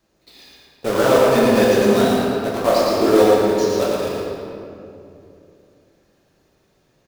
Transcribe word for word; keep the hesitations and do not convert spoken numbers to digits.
The route headed inland across the Wirral Peninsula.